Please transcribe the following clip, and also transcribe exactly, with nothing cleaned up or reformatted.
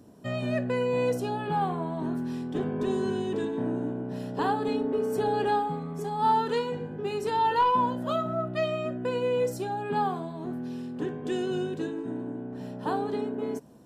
Deep is your love, do, do, do. How deep is your love, so how deep is your love, how deep is your love, do, do, do. How deep is